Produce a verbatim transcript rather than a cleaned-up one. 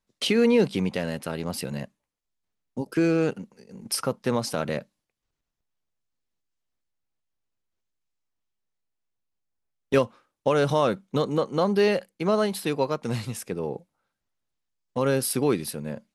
吸入器みたいなやつありますよね。僕、使ってました、あれ。いや、あれ、はい。な、な、なんで、未だにちょっとよくわかってないんですけど、あれ、すごいですよね。